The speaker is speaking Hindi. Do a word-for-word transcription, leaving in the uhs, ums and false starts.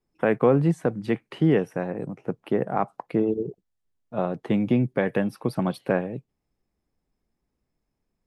साइकोलॉजी सब्जेक्ट ही ऐसा है, मतलब कि आपके थिंकिंग पैटर्न्स को समझता है।